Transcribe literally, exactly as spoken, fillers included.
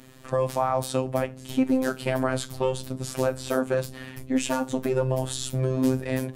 profile, so by keeping your camera as close to the sled surface, your shots will be the most smooth and